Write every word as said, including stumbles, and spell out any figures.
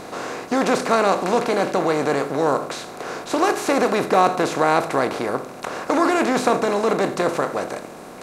You're just kind of looking at the way that it works. So let's say that we've got this raft right here, and we're going to do something a little bit different with it.